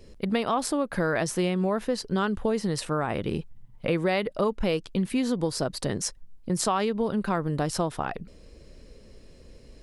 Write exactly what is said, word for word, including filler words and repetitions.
It may also occur as the amorphous, non-poisonous variety, a red, opaque, infusible substance, insoluble in carbon disulfide.